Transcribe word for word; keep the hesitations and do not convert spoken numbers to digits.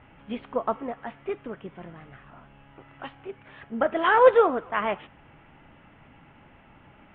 जिसको अपने अस्तित्व की परवाह ना हो। अस्तित्व बदलाव जो होता है